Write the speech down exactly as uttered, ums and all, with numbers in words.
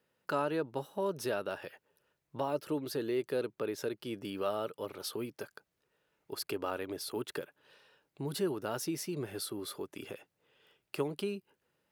कार्य बहुत ज़्यादा है, बाथरूम से लेकर परिसर की दीवार और रसोई तक। उसके बारे में सोचकर मुझे उदासी सी महसूस होती है, क्योंकि